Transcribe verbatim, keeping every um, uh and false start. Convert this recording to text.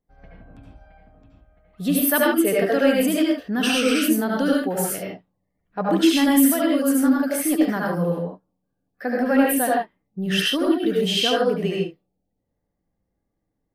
Есть события, которые делят нашу жизнь на до и после. Обычно они сваливаются нам, как снег на голову. Как говорится, ничто не предвещало беды.